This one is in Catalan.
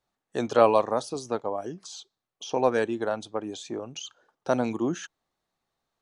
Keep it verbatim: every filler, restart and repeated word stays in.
Entre les races de cavalls sol haver-hi grans variacions tant en gruix com en forma.